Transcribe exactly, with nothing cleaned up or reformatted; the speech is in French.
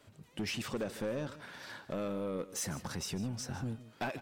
de chiffre d'affaires. Euh, c'est impressionnant ça. Oui. Ah,